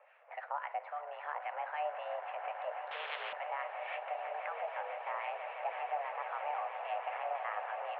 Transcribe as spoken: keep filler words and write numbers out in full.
คือเขาอาจจะช่วงนี้เขาอาจจะไม่ค่อยดีเศรษฐกิจที่อะไรก็ได้ดังนั้นไม่ต้องไปสนใจอยากให้เวลาถ้าเขาไม่โอเคจะให้เวลาเขานิด